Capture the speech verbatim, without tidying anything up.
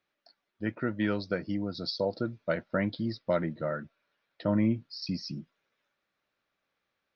Vic reveals that he was assaulted by Frankie's bodyguard, Tony Ceci.